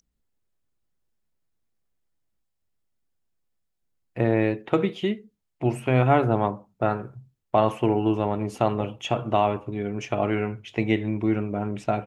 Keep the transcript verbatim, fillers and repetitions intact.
Ee, tabii ki Bursa'ya her zaman ben bana sorulduğu zaman insanları ça- davet ediyorum, çağırıyorum. İşte gelin buyurun ben misafir